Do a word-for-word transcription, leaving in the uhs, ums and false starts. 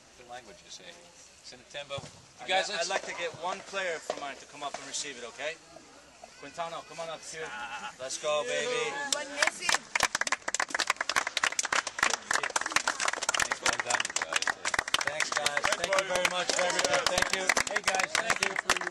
The language you say. Sinetembo. You guys, I'd, I'd like to get one player from mine to come up and receive it, okay? Quintano, come on up here. Let's go, baby. Well done, guys. Thanks, guys. Thank you very much for everything. Thank you. Hey, guys. Thank you.